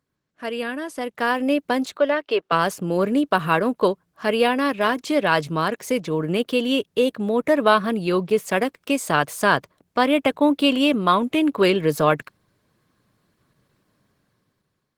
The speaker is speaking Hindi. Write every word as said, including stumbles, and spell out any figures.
हरियाणा सरकार ने पंचकुला के पास मोरनी पहाड़ों को हरियाणा राज्य राजमार्ग से जोड़ने के लिए एक मोटर वाहन योग्य सड़क के साथ साथ पर्यटकों के लिए माउंटेन क्वेल रिजॉर्ट